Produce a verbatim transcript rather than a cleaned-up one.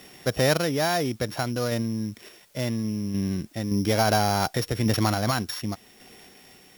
P C R ya y pensando en, en, en llegar a este fin de semana de Mans.